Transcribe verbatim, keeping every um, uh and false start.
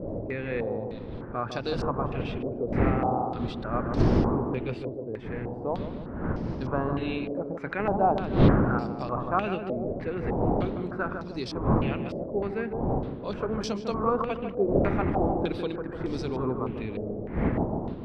חוקר פרשת רחבה של שימוש שעושה המשטרה בפגסוס של סום, ואני ככה סקרן לדעת, הפרשה הזאת יוצר איזה אימפקט במגזר החרדי, יש שם עניין בסיפור הזה, או שאומרים שם טוב, לא אכפת לי, ככה אנחנו טלפונים טיפשים וזה לא רלוונטי אליהם.